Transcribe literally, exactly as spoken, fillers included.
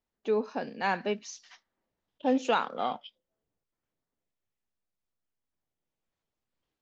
就很烂，被喷爽了。